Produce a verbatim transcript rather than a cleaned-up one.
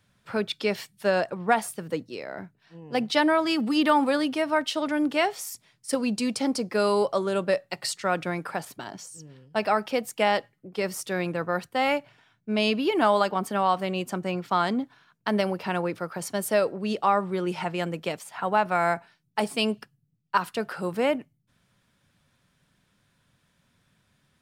approach gift the rest of the year. Mm. Like generally, we don't really give our children gifts. So we do tend to go a little bit extra during Christmas. Mm. Like our kids get gifts during their birthday. Maybe, you know, like once in a while if they need something fun. And then we kind of wait for Christmas. So we are really heavy on the gifts. However, I think after COVID,